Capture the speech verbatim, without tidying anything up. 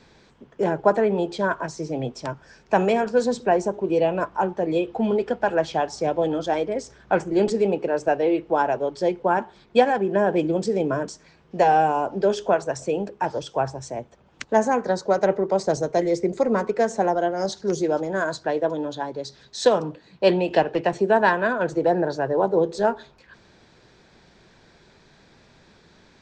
a quatre i mitja a sis i mitja. També als dos esplais acolliran el taller Comunica per la xarxa a Buenos Aires els dilluns i dimecres de deu i quart a dotze i quart i a la Vila de dilluns i dimarts de dos quarts de cinc a dos quarts de set. Les altres quatre propostes de tallers d'informàtica es celebraran exclusivament a l'esplai de Buenos Aires. Són el Mi Carpeta Ciudadana els divendres de deu a dotze,